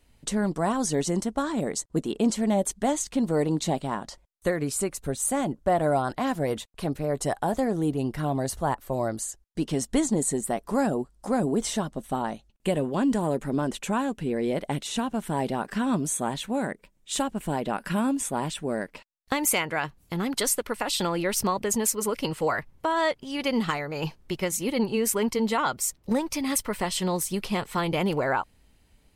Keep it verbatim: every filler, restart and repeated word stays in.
Turn browsers into buyers with the Internet's best converting checkout. thirty-six percent better on average compared to other leading commerce platforms. Because businesses that grow, grow with Shopify. Get a one dollar per month trial period at shopify.com slash work. Shopify.com slash work. I'm Sandra, and I'm just the professional your small business was looking for. But you didn't hire me because you didn't use LinkedIn Jobs. LinkedIn has professionals you can't find anywhere else.